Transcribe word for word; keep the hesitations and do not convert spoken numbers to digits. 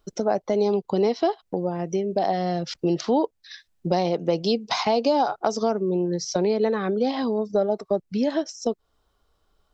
الطبقة التانية من الكنافة، وبعدين بقى من فوق ب- بجيب حاجة أصغر من الصينية اللي أنا عاملاها، وأفضل أضغط بيها الصاج